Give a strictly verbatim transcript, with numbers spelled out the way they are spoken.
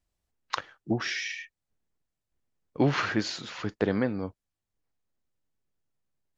Ush, uf, eso fue tremendo.